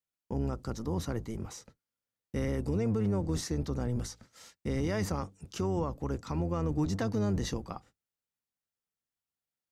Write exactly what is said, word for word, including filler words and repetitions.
音楽活動をされています。えー、ごねんぶりのご出演となります。えー、八重さん、今日はこれ鴨川のご自宅なんでしょうか？